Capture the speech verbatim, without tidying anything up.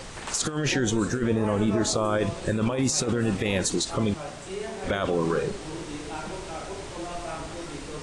Skirmishers were driven in on either side, and the mighty Southern advance was coming battle array.